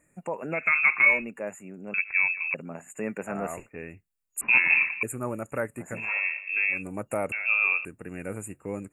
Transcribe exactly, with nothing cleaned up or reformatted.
un poco, no tan académicas y no más. Estoy empezando ah, así. Okay. Es una buena práctica, no matar de primeras así con